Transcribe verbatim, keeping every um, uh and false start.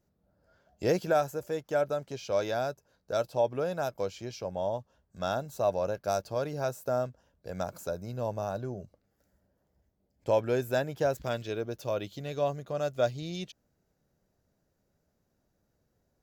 یک لحظه فکر کردم که شاید در تابلو نقاشی شما من سوار قطاری هستم به مقصدی نامعلوم. تابلو زنی که از پنجره به تاریکی نگاه می کند و هیچ